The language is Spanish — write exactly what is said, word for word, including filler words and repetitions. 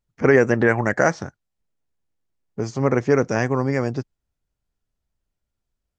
pero ya tendrías una casa. A eso me refiero, estás económicamente.